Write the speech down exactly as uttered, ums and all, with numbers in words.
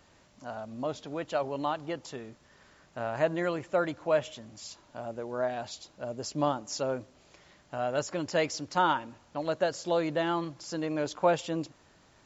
uh, most of which I will not get to. Uh, I had nearly thirty questions uh, that were asked uh, this month, so uh, that's going to take some time. Don't let that slow you down, sending those questions.